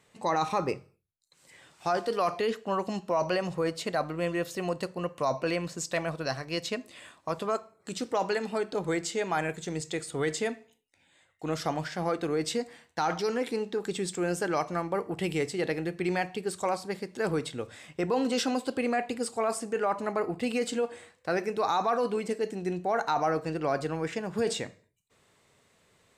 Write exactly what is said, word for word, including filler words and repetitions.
করা হবে। হয়তো লটের কোনো রকম প্রবলেম হয়েছে, ডাব্লিউবিএমএফসির মধ্যে কোনো প্রবলেম সিস্টেমে হয়তো দেখা গিয়েছে, অথবা কিছু প্রবলেম হয়তো হয়েছে, মাইনর কিছু মিস্টেক্স হয়েছে, কোনো সমস্যা হয়তো রয়েছে, তার জন্যই কিন্তু কিছু স্টুডেন্টসের লট নাম্বার উঠে গিয়েছে, যেটা কিন্তু প্রি ম্যাট্রিক স্কলারশিপের ক্ষেত্রে হয়েছিল। এবং যে সমস্ত প্রি ম্যাট্রিক স্কলারশিপের লট নাম্বার উঠে গিয়েছিল তাদের কিন্তু আবারও দুই থেকে তিন দিন পর আবারও কিন্তু লট জেনারেশন হয়েছে।